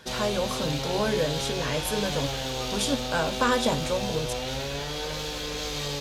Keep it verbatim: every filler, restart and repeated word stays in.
他有很多人是来自那种不是呃发展中国家。